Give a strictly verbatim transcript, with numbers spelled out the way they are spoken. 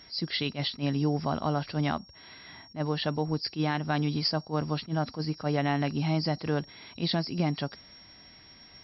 szükségesnél jóval alacsonyabb. Nebojsa Bohucki járványügyi szakorvos nyilatkozik a jelenlegi helyzetről, és az igencsak